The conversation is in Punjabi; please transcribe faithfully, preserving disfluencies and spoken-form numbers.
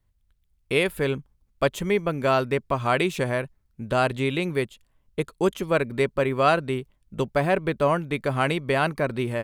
ਇਹ ਫ਼ਿਲਮ ਪੱਛਮੀ ਬੰਗਾਲ ਦੇ ਪਹਾੜੀ ਸ਼ਹਿਰ ਦਾਰਜੀਲਿੰਗ ਵਿੱਚ ਇੱਕ ਉੱਚ ਵਰਗ ਦੇ ਪਰਿਵਾਰ ਦੀ ਦੁਪਹਿਰ ਬਿਤਾਉਣ ਦੀ ਕਹਾਣੀ ਬਿਆਨ ਕਰਦੀ ਹੈ।